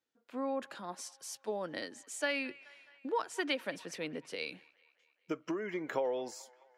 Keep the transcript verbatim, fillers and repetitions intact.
broadcast spawners. So what's the difference between the two? The brooding corals